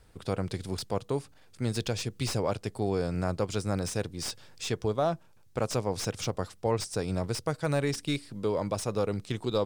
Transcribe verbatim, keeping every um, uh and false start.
instruktorem tych dwóch sportów. W międzyczasie pisał artykuły na dobrze znany serwis Się Pływa, pracował w surf shopach w Polsce i na Wyspach Kanaryjskich, był ambasadorem kilku do